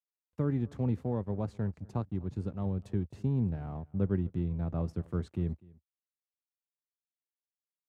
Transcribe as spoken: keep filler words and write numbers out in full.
thirty to twenty-four over Western Kentucky, which is an oh and two team now. Liberty being now that was their first game.